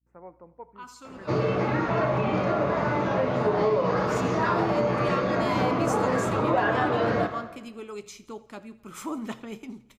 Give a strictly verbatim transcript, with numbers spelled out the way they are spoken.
Stavolta un po' più... Assolutamente. Sì, no, visto che stiamo parlando, parliamo anche di quello che ci tocca più profondamente.